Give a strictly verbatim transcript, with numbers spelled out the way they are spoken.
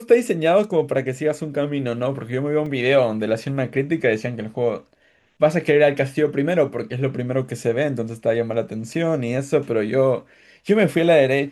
está diseñado como para que sigas un camino, ¿no? Porque yo me vi un video donde le hacían una crítica y decían que el juego vas a querer ir al castillo primero porque es lo primero que se ve, entonces te va a llamar la atención y eso, pero yo, yo me fui a la derecha.